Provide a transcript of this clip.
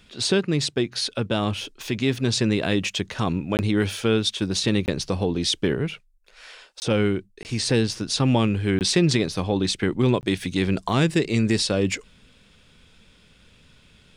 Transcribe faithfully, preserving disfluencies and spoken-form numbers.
certainly speaks about forgiveness in the age to come when he refers to the sin against the Holy Spirit. So he says that someone who sins against the Holy Spirit will not be forgiven either in this age